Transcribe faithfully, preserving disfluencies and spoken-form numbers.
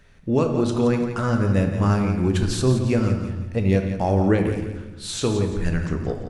What was going on in that mind which was so young and yet already so impenetrable?